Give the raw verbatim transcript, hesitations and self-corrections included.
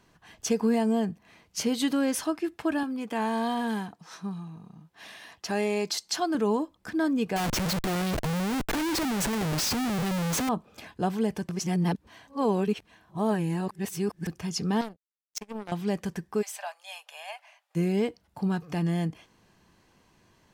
제 고향은 제주도의 서귀포랍니다. 저의 추천으로 큰언니가 제주도의 어느 편의점에서 열심히 일하면서 러브레터 듣고 지난 남, 어, 우리, 어, 예, 그랬어요. 못하지만 지금 러브레터 듣고 있을 언니에게 늘 고맙다는